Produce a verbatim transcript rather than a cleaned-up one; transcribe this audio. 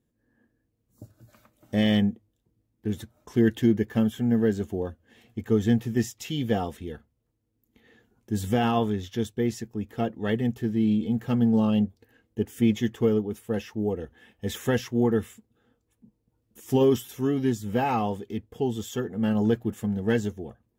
and there's a clear tube that comes from the reservoir. It goes into this T-valve here. This valve is just basically cut right into the incoming line that feeds your toilet with fresh water. As fresh water f flows through this valve, it pulls a certain amount of liquid from the reservoir.